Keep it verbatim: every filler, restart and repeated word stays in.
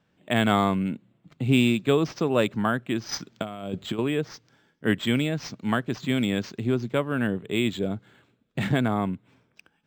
and um, he goes to like Marcus uh, Julius or Junius, Marcus Junius. He was a governor of Asia, and um,